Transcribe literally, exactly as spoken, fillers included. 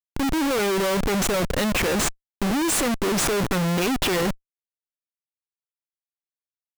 People who are wealth and self-interest, we simply so from nature,